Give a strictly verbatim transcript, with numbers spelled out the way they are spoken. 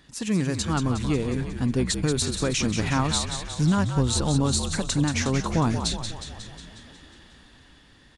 Considering the time of year and the exposed situation of the house, the night was almost preternaturally quiet.